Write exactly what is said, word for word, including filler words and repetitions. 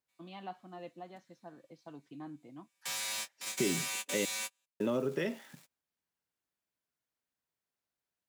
en la zona de playas es, es alucinante, ¿no? Sí, en el norte